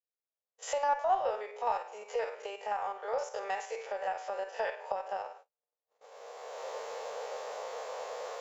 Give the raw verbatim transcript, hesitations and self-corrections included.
Singapore will report detailed data on gross domestic product for the third quarter.